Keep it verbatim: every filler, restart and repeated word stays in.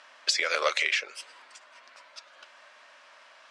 is the other location.